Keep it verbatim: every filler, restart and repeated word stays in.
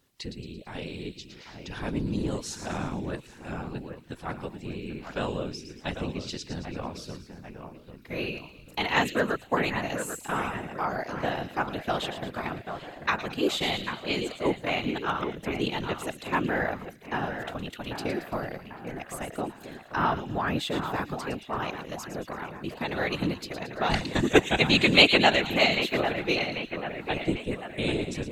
to the I A H, to having meals uh, with, uh, with the faculty fellows. I think it's just going to be awesome. Great. And as we're recording this, um, our the Faculty Fellowship Program application is open um, through the end of September of twenty twenty-two for your next cycle. Um, why should faculty apply for this program? We've kind of already hinted to it, but if you could make another pitch, what would it be? I think it, it's a